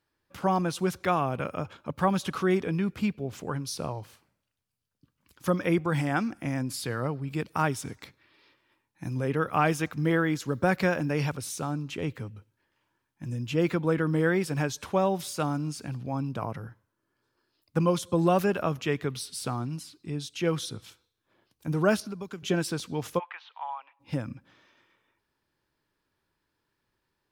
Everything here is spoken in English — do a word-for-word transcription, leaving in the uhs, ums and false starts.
promise with God, a, a promise to create a new people for himself. From Abraham and Sarah, we get Isaac. And later, Isaac marries Rebekah, and they have a son, Jacob. And then Jacob later marries and has twelve sons and one daughter. The most beloved of Jacob's sons is Joseph. And the rest of the book of Genesis will focus on him.